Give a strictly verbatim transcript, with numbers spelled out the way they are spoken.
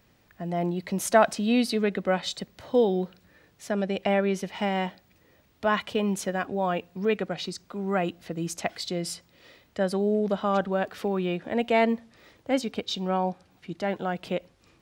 And then you can start to use your rigger brush to pull some of the areas of hair back into that white. Rigger brush is great for these textures. Does all the hard work for you. And again, there's your kitchen roll. If you don't like it,